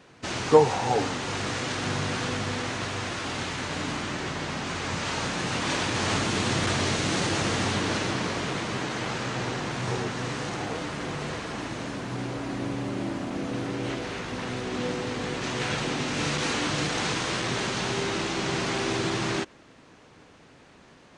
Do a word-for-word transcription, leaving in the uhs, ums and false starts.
Go home.